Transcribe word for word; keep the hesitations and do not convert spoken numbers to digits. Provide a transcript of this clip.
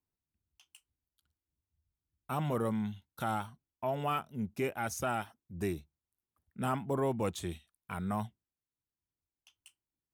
Amụrụ m ka ọnwa nke asaa dị na mkpụrụ ụbọchị anọ.